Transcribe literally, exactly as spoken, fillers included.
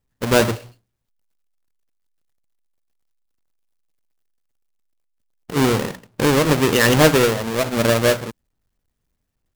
تبادل. اي والله يعني هذا يعني واحد من الرياضات